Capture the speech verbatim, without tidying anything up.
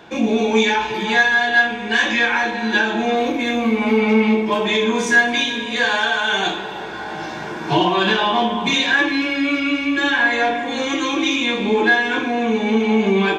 يحيى لم نجعل له من قبل سميا قال رب أنى يكون لي غلام